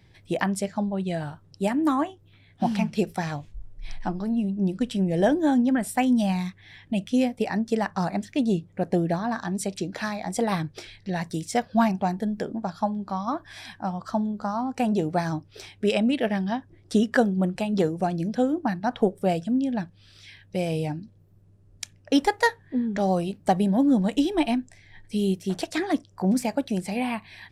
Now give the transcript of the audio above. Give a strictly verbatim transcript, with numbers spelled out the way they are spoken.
thì anh sẽ không bao giờ dám nói hoặc ừ. can thiệp vào. Còn có nhiều, những cái chuyện lớn hơn như là xây nhà này kia thì anh chỉ là ờ em thích cái gì, rồi từ đó là anh sẽ triển khai, anh sẽ làm, là chị sẽ hoàn toàn tin tưởng và không có uh, không có can dự vào. Vì em biết được rằng á, chỉ cần mình can dự vào những thứ mà nó thuộc về giống như là về uh, ý thích á, ừ. rồi tại vì mỗi người mỗi ý mà em, thì thì chắc chắn là cũng sẽ có chuyện xảy ra.